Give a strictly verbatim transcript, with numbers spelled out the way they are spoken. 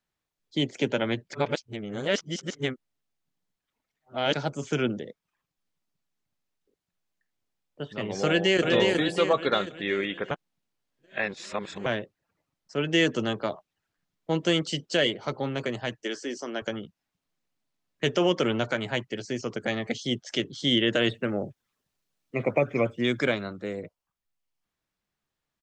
火つけたらめっちゃかかしてみんな。よし、よし、よし。あ、発するんで。確かに、それで言うと、水素爆弾っていう言い方。はい。それで言うとなんか、本当にちっちゃい箱の中に入ってる水素の中に、ペットボトルの中に入ってる水素とかになんか火つけ、火入れたりしても、なんかバチバチ言うくらいなんで、